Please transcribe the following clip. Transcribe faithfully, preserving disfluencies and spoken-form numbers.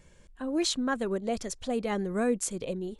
I wish Mother would let us play down the road, said Emmy.